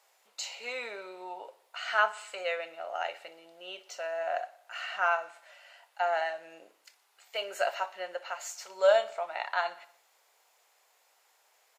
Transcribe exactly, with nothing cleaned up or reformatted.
to have fear in your life, and you need to have um, things that have happened in the past to learn from it. And